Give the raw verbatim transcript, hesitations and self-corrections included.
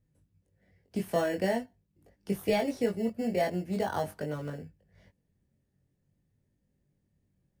Die Folge: gefährliche Routen werden wieder aufgenommen.